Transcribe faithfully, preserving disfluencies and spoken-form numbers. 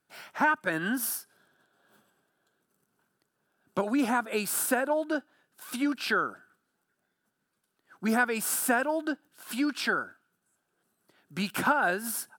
happens, but we have a settled future. We have a settled future because